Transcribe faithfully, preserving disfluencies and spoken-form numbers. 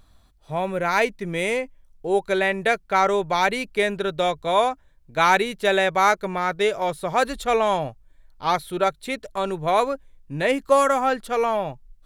हम रातिमे ओकलैंडक कारोबारी केन्द्र दऽ कऽ गाड़ी चलयबाक मादे असहज छलहुँ आ सुरक्षित अनुभव नहि कऽ रहल छलहुँ।